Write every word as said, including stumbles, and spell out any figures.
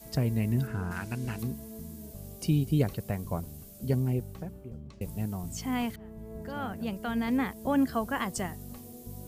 ใจในเนื้อหานั้นๆที่ที่อยากจะแต่งก่อนยังไงแป๊บเดียวเสร็จแน่นอนใช่ค่ะก็อย่างตอนนั้นน่ะอ้นเขาก็อาจจะ